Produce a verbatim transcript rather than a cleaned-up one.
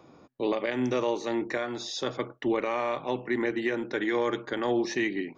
La venda dels encants s'efectuarà el primer dia anterior que no ho sigui.